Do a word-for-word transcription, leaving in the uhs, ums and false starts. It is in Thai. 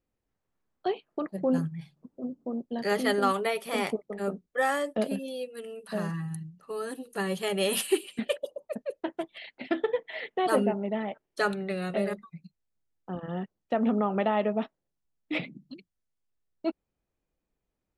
เอ้ยคุ้นเคยคุ้นฟังไหมคุ้นคุ้นๆรักพี่ต้องแล้วฉันร้องได้แค่คุ้นคุ้นคุ้นกับคุ้นรักเออที่มันเออผ่านพ้นไปแค่นี้ น่าจจะจำไม่ได้ำจำเนื้อเออไม่ได้อ่าจำทำนองไม่ได้ด้วยปะ